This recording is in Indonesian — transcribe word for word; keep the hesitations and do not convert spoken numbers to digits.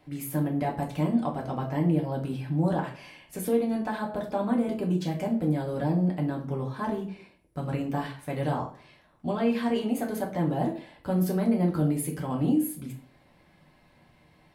bisa mendapatkan obat-obatan yang lebih murah. Sesuai dengan tahap pertama dari kebijakan penyaluran enam puluh hari pemerintah federal. Mulai hari ini satu September, konsumen dengan kondisi kronis bisa